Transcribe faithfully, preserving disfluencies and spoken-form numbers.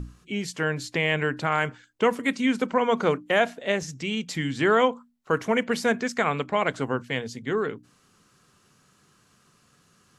Eastern Standard Time. Don't forget to use the promo code F S D twenty for a twenty percent discount on the products over at Fantasy Guru.